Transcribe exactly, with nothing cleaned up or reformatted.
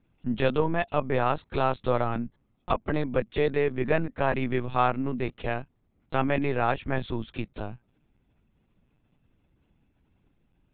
ਜਦੋਂ ਮੈਂ ਅਭਿਆਸ ਕਲਾਸ ਦੌਰਾਨ ਆਪਣੇ ਬੱਚੇ ਦੇ ਵਿਘਨਕਾਰੀ ਵਿਵਹਾਰ ਨੂੰ ਦੇਖਿਆ ਤਾਂ ਮੈਂ ਨਿਰਾਸ਼ ਮਹਿਸੂਸ ਕੀਤਾ।